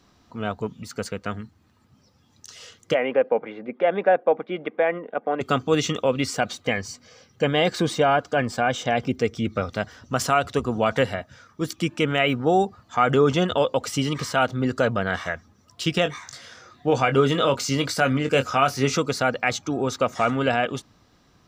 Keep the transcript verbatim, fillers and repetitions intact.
मैं आपको डिस्कस करता हूँ। Chemical properties, the chemical properties depend upon the composition of the substance. केमियाई खसूसियात का इंसार शय की तरकीब पर होता है। मिसाल के तौर पर वाटर है, उसकी केमियाई वो हाइड्रोजन और ऑक्सीजन के साथ मिलकर बना है, ठीक है। वो हाइड्रोजन और ऑक्सीजन के साथ मिलकर ख़ास रेशो के साथ एच टू ओ उसका फार्मूला है। उस